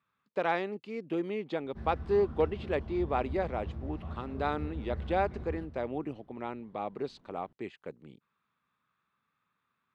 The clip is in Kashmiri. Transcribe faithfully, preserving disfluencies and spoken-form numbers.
ترائین کہِ دویمہِ جنگہٕ پتہٕ گۄدٕنٕچ لٹہِ واریاہ راجپوت خاندان یکجاہ تہٕ کٔرٕن تیموری حکمران بابرس خٕلاف پیش قدمی۔